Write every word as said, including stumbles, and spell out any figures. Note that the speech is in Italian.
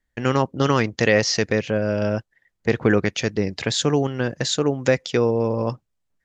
Non ho, non ho interesse per, eh, per quello che c'è dentro, è solo un, è solo un vecchio.